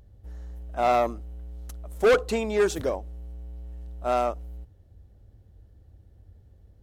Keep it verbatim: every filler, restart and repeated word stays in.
Um, fourteen years ago, uh,